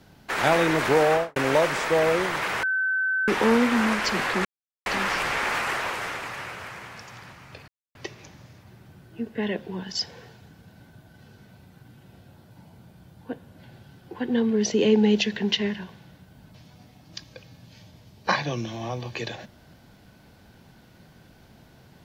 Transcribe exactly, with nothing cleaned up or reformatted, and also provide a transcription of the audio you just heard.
Ally McGraw in Love Story. We all want to come. You bet it was. What, what number is the A major concerto? I don't know. I'll look it up.